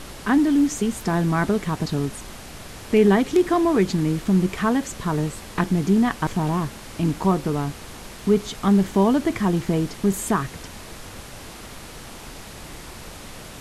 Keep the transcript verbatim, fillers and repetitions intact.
Andalusi-style marble capitals. They likely come originally from the Caliph's palace at Medina Azahra in Córdoba, which on the fall of the Caliphate was sacked.